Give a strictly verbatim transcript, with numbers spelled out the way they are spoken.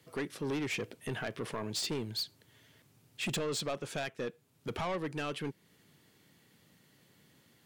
grateful leadership in high-performance teams. She told us about the fact that the power of acknowledgement